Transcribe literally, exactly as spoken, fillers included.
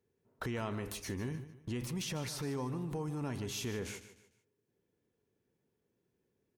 Kıyamet günü yetmiş arsayı onun boynuna geçirir.